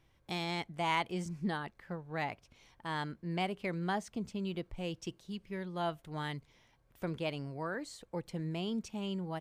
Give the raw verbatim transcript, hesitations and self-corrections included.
And that is not correct. Um, Medicare must continue to pay to keep your loved one from getting worse or to maintain what